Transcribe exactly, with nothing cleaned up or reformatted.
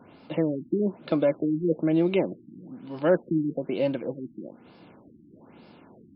Hang two, come back to the adjust menu again. Reverse keys at the end of every field.